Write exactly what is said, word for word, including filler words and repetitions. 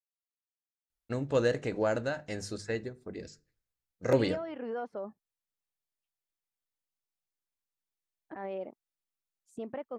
Un poder que guarda en su sello furioso. Rubio. Frío y ruidoso. A ver, siempre con